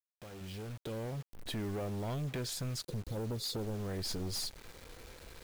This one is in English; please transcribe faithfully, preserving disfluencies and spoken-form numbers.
by Zhe Dou to run long-distance competitive sailing races.